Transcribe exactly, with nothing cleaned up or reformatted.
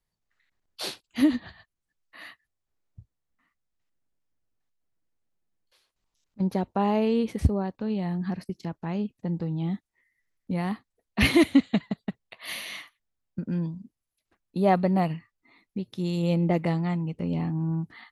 Mencapai sesuatu yang harus dicapai tentunya, ya. Mm-mm. Iya benar, bikin dagangan gitu yang